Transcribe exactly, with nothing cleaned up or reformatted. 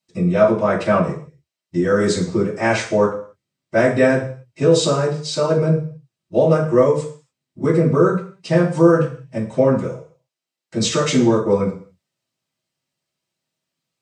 in Yavapai County. The areas include Ashford, Baghdad, Hillside, Seligman, Walnut Grove, Wickenburg, Camp Verde, and Cornville. Construction work will